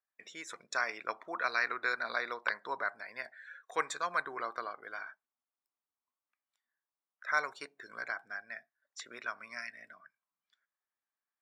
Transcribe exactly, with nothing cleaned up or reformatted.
ที่สนใจเราพูดอะไรเราเดินอะไรเราแต่งตัวแบบไหนเนี่ยคนจะต้องมาดูเราตลอดเวลาถ้าเราคิดถึงระดับนั้นเนี่ยชีวิตเราไม่ง่ายแน่นอน